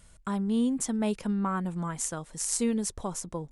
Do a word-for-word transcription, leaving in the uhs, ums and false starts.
I mean to make a man of myself as soon as possible.